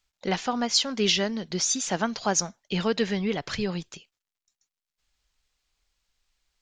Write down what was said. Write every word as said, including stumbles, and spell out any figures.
La formation des jeunes de six à vingt-trois ans est redevenue la priorité.